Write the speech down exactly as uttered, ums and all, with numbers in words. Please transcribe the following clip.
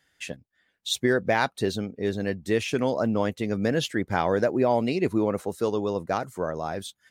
Spirit baptism is an additional anointing of ministry power that we all need if we want to fulfill the will of God for our lives.